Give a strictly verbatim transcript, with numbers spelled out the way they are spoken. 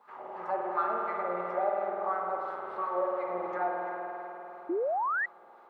Inside your mind, you're going to be driving on much slower, you're going to be driving